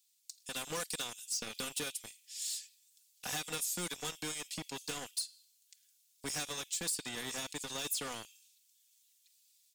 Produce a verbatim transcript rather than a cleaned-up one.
And I'm working on it, so don't judge me. I have enough food and one billion people don't. We have electricity. Are you happy the lights are on?